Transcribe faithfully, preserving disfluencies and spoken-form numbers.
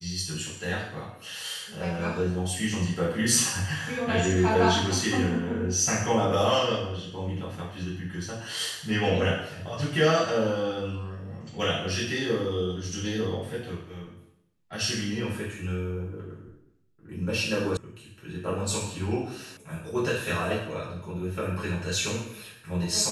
Existe sur terre, quoi. Heu, D'accord. bah, j'en suis, j'en dis pas plus. Oui, on Heu, j'ai n'ajoutera bah, pas. j'ai bossé, heu, cinq ans là-bas, heu, j'ai pas envie de leur faire plus de pub que ça. Mais bon, Oui. voilà. En tout cas, hem, voilà, j'étais, heu, je devais, heu, en fait, heu, acheminer, en fait, une, heu, une machine à boisson qui pesait pas loin de cent kilos, un gros tas de ferraille, quoi. Donc on devait faire une présentation devant des